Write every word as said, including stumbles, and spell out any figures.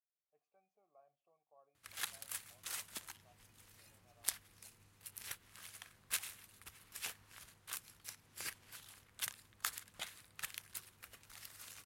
Extensive limestone quarries supply most of the country in and around